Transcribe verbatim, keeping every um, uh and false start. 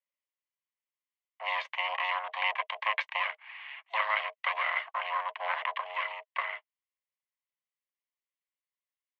Myöskin ei ollut liitetty tekstiä ja välittäjää oli ollut mahdoton jäljittää.